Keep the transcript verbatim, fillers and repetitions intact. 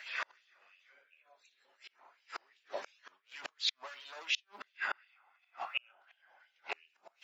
Simulation